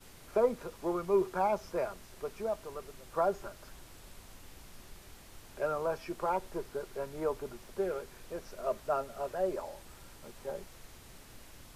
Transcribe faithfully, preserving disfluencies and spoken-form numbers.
Faith will remove past sins, but you have to live in the present. And unless you practice it and yield to the Spirit, it's of none avail. Okay?